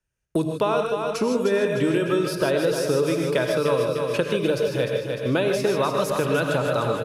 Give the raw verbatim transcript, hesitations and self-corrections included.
उत्पाद Trueware durable stylus serving casserole क्षतिग्रस्त है, मैं इसे वापस करना चाहता हूँ।